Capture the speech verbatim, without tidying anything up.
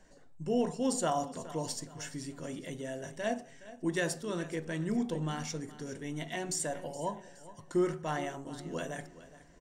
Bohr hozzáadta a klasszikus fizikai egyenletet, ugye ez tulajdonképpen Newton második törvénye, M-szer A, a körpályán mozgó elektron.